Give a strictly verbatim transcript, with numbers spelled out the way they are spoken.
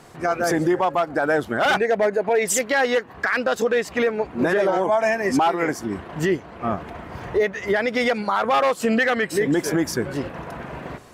ज्यादा सिंधी का भाग ज्यादा है उसमें। सिंधी का भाग पर इसके क्या ये कान था छोटे इसके लिए मारवाड़ है ना, मारवाड़ इसलिए जी। हाँ यानी कि ये मारवाड़ और सिंधी का मिक्स मिक्स मिक्स है जी।